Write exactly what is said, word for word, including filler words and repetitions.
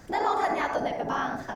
ได้ลองทานยาตัวไหนไปบ้างคะ